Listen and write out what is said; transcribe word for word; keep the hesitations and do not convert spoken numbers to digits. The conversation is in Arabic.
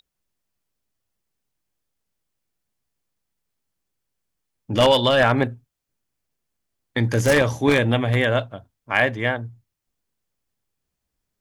لا والله يا عم، انت زي اخويا انما هي لا عادي يعني.